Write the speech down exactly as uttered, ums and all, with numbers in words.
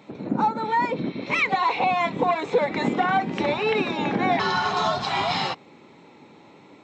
All the way, and a hand for circus dog J D.